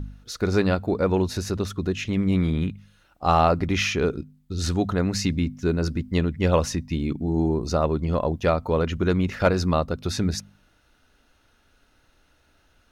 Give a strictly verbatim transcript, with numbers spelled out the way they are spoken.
skrze nějakou evoluci se to skutečně mění a když zvuk nemusí být nezbytně nutně hlasitý u závodního autáku, ale když bude mít charisma, tak to si myslím,